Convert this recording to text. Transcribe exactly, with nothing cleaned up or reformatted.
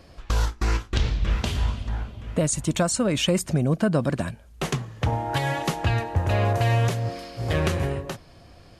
deset je časova i šest minuta, dobar dan.